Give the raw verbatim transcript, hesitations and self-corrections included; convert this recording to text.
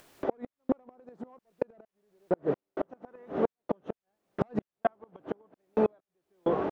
और ये नंबर हमारे देश में और बढ़ते जा रहा है धीरे धीरे करके। अच्छा सर, एक क्वेश्चन है, हाँ जी, आप बच्चों को ट्रेनिंग वगैरह देते हो